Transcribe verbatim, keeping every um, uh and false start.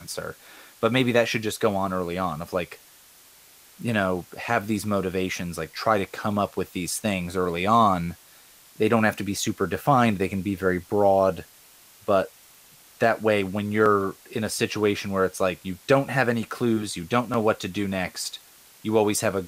answer. But maybe that should just go on early on of like, you know, have these motivations, like try to come up with these things early on. They don't have to be super defined. They can be very broad, but that way, when you're in a situation where it's like, you don't have any clues, you don't know what to do next, you always have a